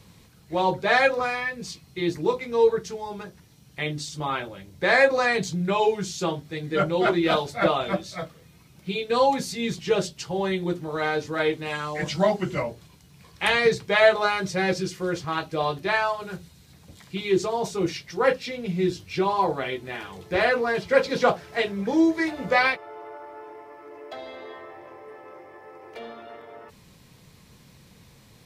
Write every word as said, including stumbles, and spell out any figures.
while Badlands is looking over to him and smiling. Badlands knows something that nobody else does. He knows he's just toying with Mraz right now. It's rope-a-dope. As Badlands has his first hot dog down, he is also stretching his jaw right now. Badlands stretching his jaw and moving back.